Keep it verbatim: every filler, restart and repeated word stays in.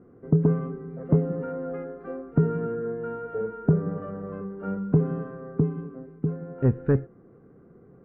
Effetto